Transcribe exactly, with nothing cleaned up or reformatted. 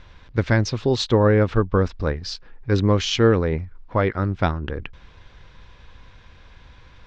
The fanciful story of her birthplace is most surely quite unfounded.